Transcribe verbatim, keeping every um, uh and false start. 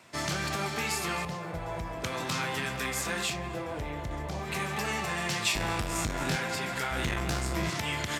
Хто пісню долає тисячі доріг, поки плине час, земля тікає на з-під ніг.